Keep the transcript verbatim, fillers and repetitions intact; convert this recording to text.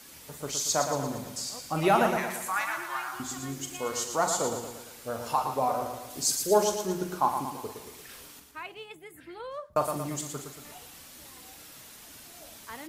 for several minutes. On the other hand, finer grounds used for espresso, where hot water is forced through the coffee quickly. Heidi, is this glue? Often used for